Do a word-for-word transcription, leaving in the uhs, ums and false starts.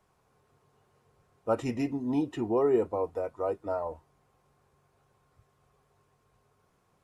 But he didn't need to worry about that right now.